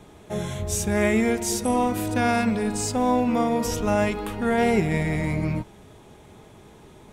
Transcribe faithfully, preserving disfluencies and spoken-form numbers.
Say it soft and it's almost like praying.